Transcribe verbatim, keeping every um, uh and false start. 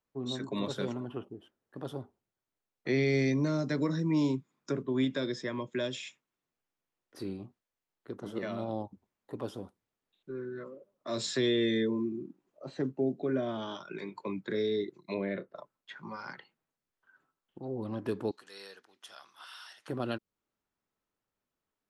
Uy, No sé no, ¿qué cómo pasó? No hacerlo. me asustes. ¿Qué pasó? Eh, nada, ¿te acuerdas de mi tortuguita que se llama Flash? Sí, ¿qué pasó? Ya, No, ¿qué pasó? eh, hace un, hace poco la, la encontré muerta, chamare. Uy, no te puedo creer, pucha madre. Qué mala.